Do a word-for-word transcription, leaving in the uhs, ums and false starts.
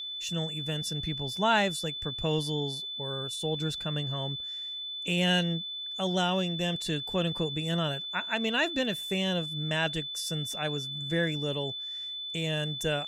events in people's lives, like proposals or soldiers coming home, and allowing them to quote unquote be in on it. I, I mean, I've been a fan of magic since I was very little, and uh,